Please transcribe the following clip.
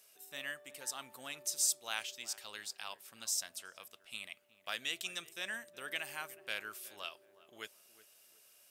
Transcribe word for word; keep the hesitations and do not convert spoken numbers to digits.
thinner because I'm going to splash these colors out from the center of the painting. By making them thinner, they're going to have better flow. With